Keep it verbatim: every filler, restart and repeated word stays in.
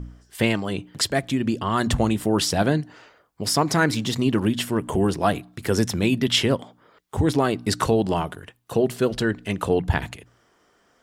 family expect you to be on twenty-four seven, well, sometimes you just need to reach for a Coors Light because it's made to chill. Coors Light is cold lagered, cold filtered, and cold packaged.